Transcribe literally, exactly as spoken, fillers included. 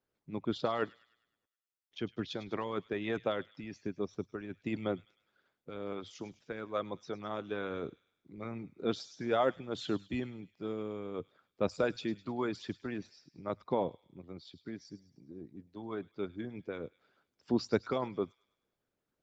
nuk është art që përqendrohet te jeta e artistit ose për jetimet uh, shumë të thella emocionale, është si art në shërbim të, të asaj që i duhet Shqipërisë në atë kohë. Do të thënë Shqipërisë i, i duhet të hynte, të fuste këmbët